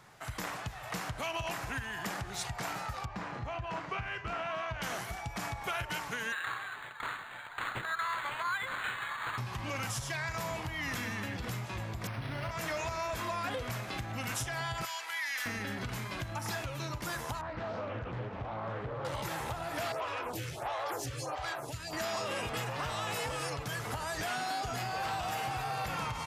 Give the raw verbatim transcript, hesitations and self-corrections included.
Come on, please. Come on, baby. Baby, please. Turn on the light. Let it shine on me. Turn on your love light. Let it shine on me. I said a little bit higher. A little bit higher. A little bit higher. A little bit higher. A little bit higher. A little bit higher.